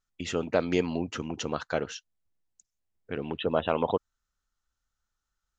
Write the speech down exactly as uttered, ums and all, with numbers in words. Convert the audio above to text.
y son también mucho, mucho más caros. Pero mucho más, a lo mejor.